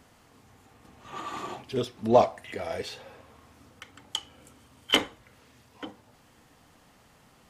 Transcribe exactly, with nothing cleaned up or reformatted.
Just luck, guys.